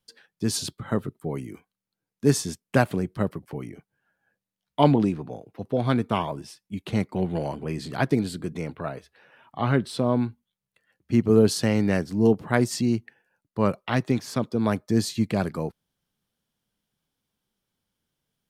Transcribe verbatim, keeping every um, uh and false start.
this is perfect for you. This is definitely perfect for you. Unbelievable. For four hundred dollars, you can't go wrong, ladies. I think this is a good damn price. I heard some people are saying that it's a little pricey, but I think something like this, you got to go.